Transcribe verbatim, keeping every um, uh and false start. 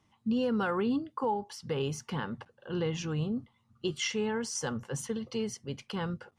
Near Marine Corps Base Camp Lejeune, it shares some facilities with Camp